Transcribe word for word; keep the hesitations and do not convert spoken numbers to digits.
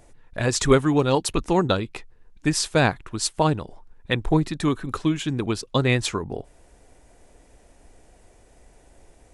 As to everyone else but Thorndyke, this fact was final and pointed to a conclusion that was unanswerable.